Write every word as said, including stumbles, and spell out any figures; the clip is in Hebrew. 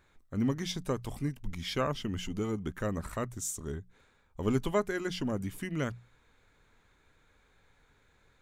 אני מגיש את התוכנית פגישה שמשודרת בכאן אחת עשרה, אבל לטובת אלה שמעדיפים לה...